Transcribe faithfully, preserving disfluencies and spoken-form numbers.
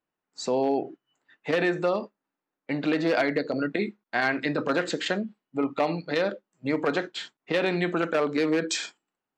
So here is the IntelliJ IDEA community, and in the project section will come here new project. Here in new project I'll give it